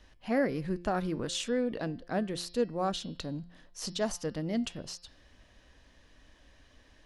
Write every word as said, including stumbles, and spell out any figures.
Harry, who thought he was shrewd and understood Washington, suggested an interest.